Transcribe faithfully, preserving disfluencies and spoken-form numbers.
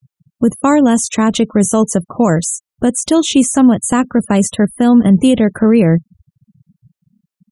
With far less tragic results, of course, but still she somewhat sacrificed her film and theater career.